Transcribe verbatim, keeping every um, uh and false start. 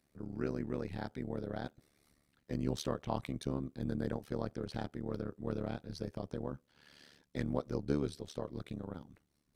they're really, really happy where they're at, and you'll start talking to them, and then they don't feel like they're as happy where they're, where they're at as they thought they were. And what they'll do is they'll start looking around.